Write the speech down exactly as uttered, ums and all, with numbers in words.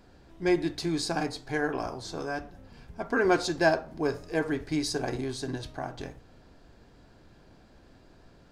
made the two sides parallel. So that I pretty much did that with every piece that I used in this project.